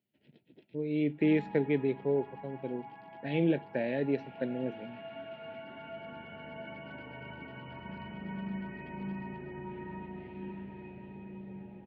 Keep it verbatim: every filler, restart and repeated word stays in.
कोई तेज करके देखो, खत्म करो। टाइम लगता है यार ये सब करने में सही।